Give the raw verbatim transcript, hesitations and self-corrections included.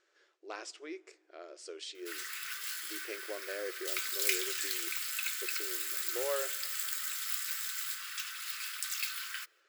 last week. Uh, so she is the pink one there, if you're unfamiliar with the Splatoon lore.